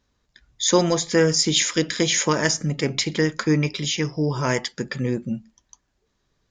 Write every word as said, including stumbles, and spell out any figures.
So musste sich Friedrich vorerst mit dem Titel königliche Hoheit begnügen.